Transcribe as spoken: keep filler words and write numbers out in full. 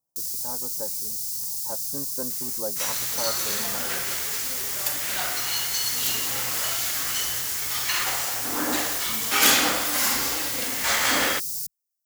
The Chicago sessions have since been bootlegged onto Powerplay networks.